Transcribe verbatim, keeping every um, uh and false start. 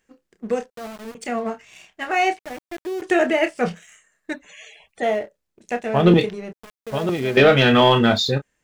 bottoni, diciamo, ma la maestra è caduto adesso. Cioè, è stato Quando mi, veramente divertente. quando mi vedeva mia nonna, se-